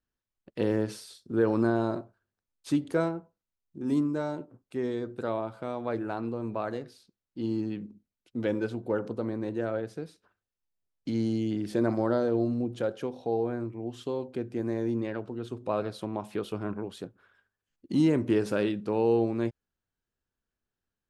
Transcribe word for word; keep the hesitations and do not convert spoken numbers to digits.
Es de una chica linda que trabaja bailando en bares y vende su cuerpo también ella a veces. Y se enamora de un muchacho joven ruso que tiene dinero porque sus padres son mafiosos en Rusia. Y empieza ahí todo una